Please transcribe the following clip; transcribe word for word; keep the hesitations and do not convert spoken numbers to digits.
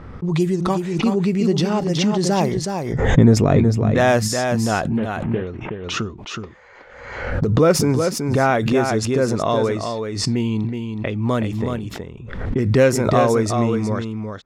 will give you the call. He will give you the job that you desire. And it's like, it's like that's, that's not not nearly true. True. The blessings, blessings God gives God us gives doesn't, us always doesn't always mean mean a money a thing. Money thing. It doesn't, it doesn't always, always mean more. Mean more